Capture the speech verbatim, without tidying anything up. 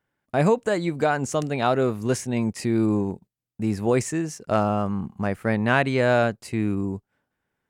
I hope that you've gotten something out of listening to these voices. Um, my friend Nadia, to